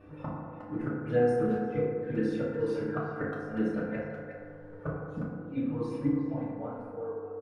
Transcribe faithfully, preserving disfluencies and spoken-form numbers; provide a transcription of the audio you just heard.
which represents the ratio between the circle's circumference and its diameter, equals three point one four one.